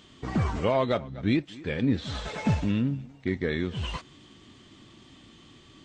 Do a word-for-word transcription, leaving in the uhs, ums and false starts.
Joga beach tênis? Hum, que que é isso?